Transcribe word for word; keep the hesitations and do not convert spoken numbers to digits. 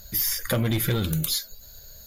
comedy films.